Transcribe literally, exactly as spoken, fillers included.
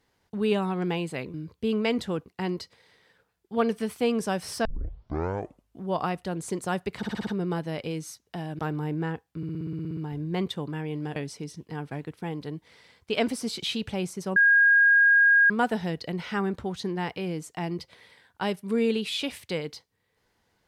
we are amazing. Being mentored, and one of the things I've so what I've done since I've become a mother is uh, by my ma- my mentor Marion Mose, who's now a very good friend, and the emphasis that she places on motherhood and how important that is. And I've really shifted